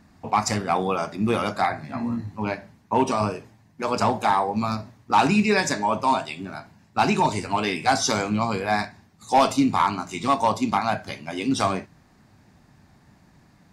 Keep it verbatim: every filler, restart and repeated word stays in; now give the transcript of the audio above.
我百尺有㗎啦，點都有一間嘅有嘅。OK， 好再去有個酒窖咁啊。嗱呢啲咧就係我當日影㗎啦。嗱呢個其實我哋而家上咗去咧，嗰個天棚啊，其中一個天棚係平嘅，影上去。